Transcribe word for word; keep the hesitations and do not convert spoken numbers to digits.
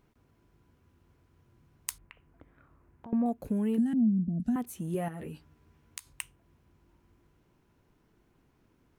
Ọmọkùnrin láàrin bàbá àti ìyá rẹ̀.